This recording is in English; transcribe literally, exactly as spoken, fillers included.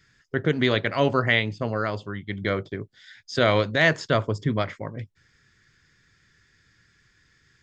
There couldn't be like an overhang somewhere else where you could go to. So that stuff was too much for me.